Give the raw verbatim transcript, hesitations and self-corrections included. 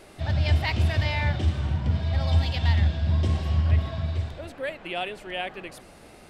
But the effects are there. It'll only get better. Thank you. It was great. The audience reacted